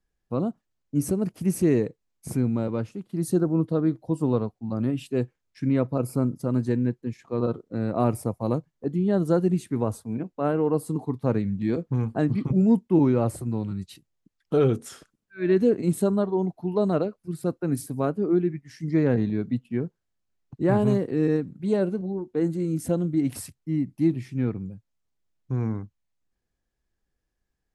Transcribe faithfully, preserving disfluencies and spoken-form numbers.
falan. İnsanlar kiliseye sığınmaya başlıyor. Kilise de bunu tabii koz olarak kullanıyor. İşte şunu yaparsan sana cennetten şu kadar e, arsa falan. E, dünyada zaten hiçbir vasfım yok. Bari orasını kurtarayım diyor. Hı. Hani bir umut doğuyor aslında onun için. Evet. Öyle de insanlar da onu kullanarak fırsattan istifade öyle bir düşünce yayılıyor, bitiyor. Hı Yani hı. e, bir yerde bu bence insanın bir eksikliği diye düşünüyorum ben. Hı.